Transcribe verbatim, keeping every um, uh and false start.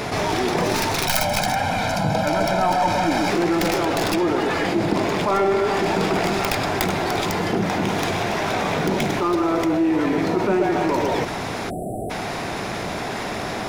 Standaard hier met Martijn de Vlot.